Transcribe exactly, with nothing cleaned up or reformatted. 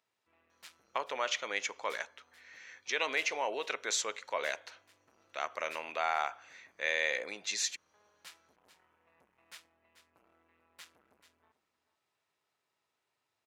automaticamente eu coleto. Geralmente é uma outra pessoa que coleta, tá? Para não dar é, um indício de...